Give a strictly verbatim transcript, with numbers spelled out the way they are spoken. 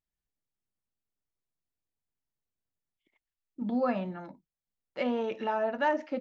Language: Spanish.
Bueno, eh, la verdad es que